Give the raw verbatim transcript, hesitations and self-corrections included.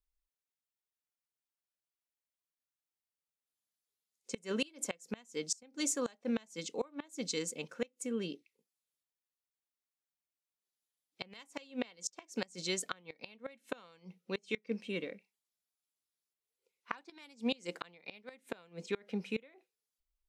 To delete a text message, simply select the message or messages and click Delete. And that's how you manage text messages on your Android phone with your computer. How to manage music on your Android phone with your computer?